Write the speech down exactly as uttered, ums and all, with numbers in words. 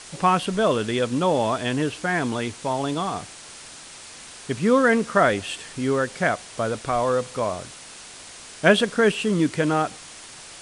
the possibility of Noah and his family falling off. If you are in Christ, you are kept by the power of God. As a Christian, you cannot